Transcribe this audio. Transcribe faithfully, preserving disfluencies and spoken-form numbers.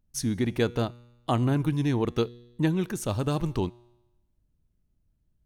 സ്വീകരിക്കാത്ത അണ്ണാൻകുഞ്ഞിനെ ഓർത്ത് ഞങ്ങൾക്ക് സഹതാപം തോന്നി.